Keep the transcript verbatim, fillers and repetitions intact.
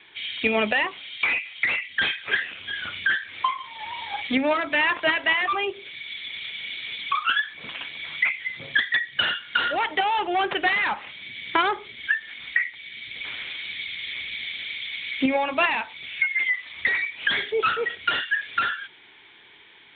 You want a bath? You want a bath that badly? What dog wants a bath? Huh? You want a bath?